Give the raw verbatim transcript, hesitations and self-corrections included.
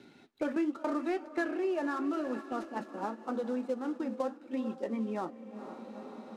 Rydw i'n gorfod gyrru yn aml wythnos nesaf, ond ydw i ddim yn gwybod pryd yn union.